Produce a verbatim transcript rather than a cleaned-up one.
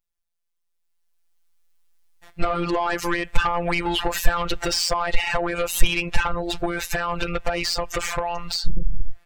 No live red palm weevils were found at the site, however feeding tunnels were found in the base of the fronds.